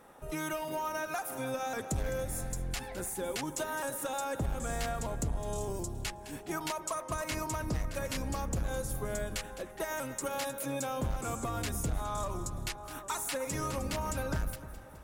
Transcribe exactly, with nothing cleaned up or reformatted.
You don't wanna laugh me like this. I say who dance inside me, I'm a pole. You my papa, you my nigga, you my best friend. I damn crying till I wanna burn this out. I say you don't wanna laugh.